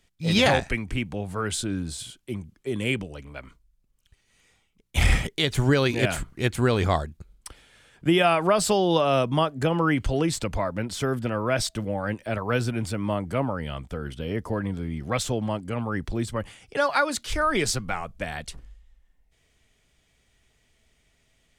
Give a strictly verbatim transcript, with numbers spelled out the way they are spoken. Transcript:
in yeah. helping people versus in, enabling them. It's really yeah. it's it's really hard. The uh, Russell uh, Montgomery Police Department served an arrest warrant at a residence in Montgomery on Thursday, according to the Russell Montgomery Police Department. You know, I was curious about that.